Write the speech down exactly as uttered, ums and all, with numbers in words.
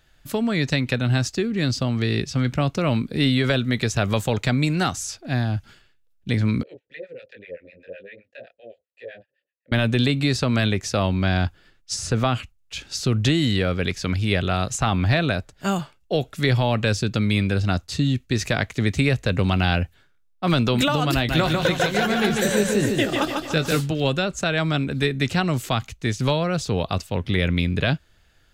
Får man ju tänka, den här studien som vi, som vi pratar om är ju väldigt mycket så här vad folk kan minnas. Eh, liksom, upplever att det ler mindre eller inte? Och, eh, jag menar, det ligger ju som en liksom, eh, svart sordi över liksom hela samhället. Oh. Och vi har dessutom mindre såna här typiska aktiviteter då man är ja men då, då man är glad. Nej, liksom, ja, men visst, precis. Ja. Så jag tror både att så här, ja, men det, det kan nog faktiskt vara så att folk ler mindre.